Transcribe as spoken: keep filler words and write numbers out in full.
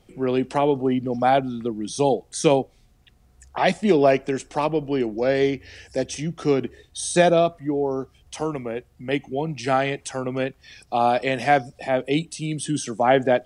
really, probably no matter the result. So I feel like there's probably a way that you could set up your tournament, make one giant tournament, uh, and have, have eight teams who survive that